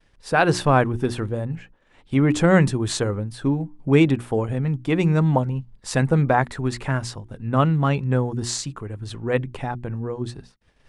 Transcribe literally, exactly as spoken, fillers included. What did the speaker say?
Satisfied with this revenge, he returned to his servants, who waited for him, and giving them money, sent them back to his castle, that none might know the secret of his red cap and roses.